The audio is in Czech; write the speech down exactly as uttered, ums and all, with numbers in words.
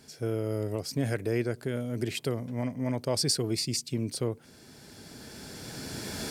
vlastně hrdý, tak když to, ono, ono to asi souvisí s tím, co